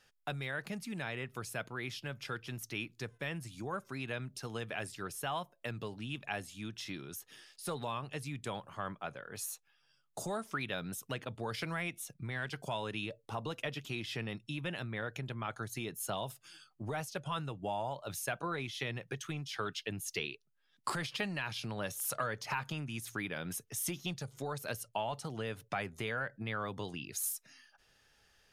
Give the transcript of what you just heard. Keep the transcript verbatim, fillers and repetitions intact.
Americans United for Separation of Church and State defends your freedom to live as yourself and believe as you choose, so long as you don't harm others. Core freedoms like abortion rights, marriage equality, public education, and even American democracy itself rest upon the wall of separation between church and state. Christian nationalists are attacking these freedoms, seeking to force us all to live by their narrow beliefs.